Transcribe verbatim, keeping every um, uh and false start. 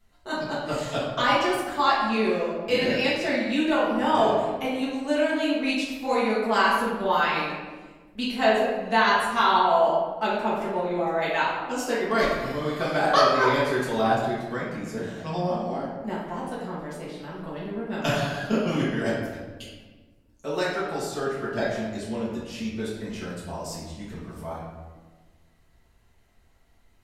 I just caught you in an answer you don't know, and you literally reached for your glass of wine because that's how uncomfortable you are right now. Let's take a break. And when we come back with the answer to last week's brain teaser and a whole lot more. Now that's a conversation I'm going to remember. We'll be right back. Electrical surge protection is one of the cheapest insurance policies you can provide.